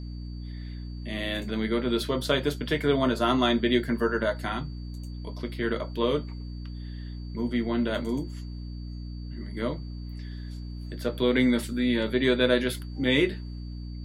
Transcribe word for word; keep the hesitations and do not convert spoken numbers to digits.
And then we go to this website. This particular one is online video converter dot com. We'll click here to upload. movie one dot move. Here we go. It's uploading the, the uh, video that I just made.